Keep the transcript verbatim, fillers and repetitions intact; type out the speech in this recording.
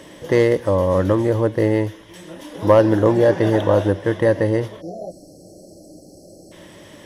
डोंगे होते हैं, बाद में डोंगे आते हैं, बाद में प्लेटें आते हैं।